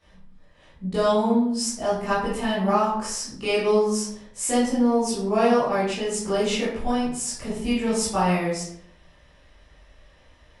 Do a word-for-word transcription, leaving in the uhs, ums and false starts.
Domes, El Capitan rocks, gables, sentinels, royal arches, glacier points, cathedral spires.